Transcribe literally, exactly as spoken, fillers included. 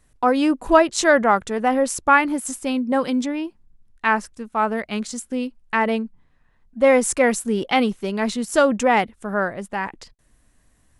"Are you quite sure, doctor, that her spine has sustained no injury?" asked the father anxiously, adding, "There is scarcely anything I should so dread for her as that."